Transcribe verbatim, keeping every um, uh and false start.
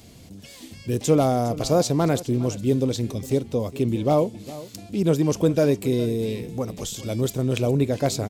De hecho, la pasada semana estuvimos viéndoles en concierto aquí en Bilbao y nos dimos cuenta de que, bueno, pues la nuestra no es la única casa